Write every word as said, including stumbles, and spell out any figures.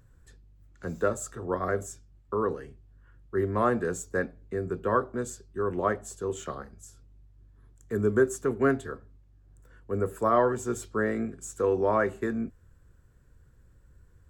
and dusk arrives early, remind us that in the darkness your light still shines. In the midst of winter, when the flowers of spring still lie hidden,